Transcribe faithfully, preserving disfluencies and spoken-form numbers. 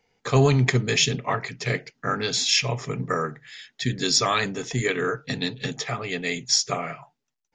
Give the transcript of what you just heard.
Cohen commissioned architect Ernest Schaufelberg to design the theatre in an Italianate style.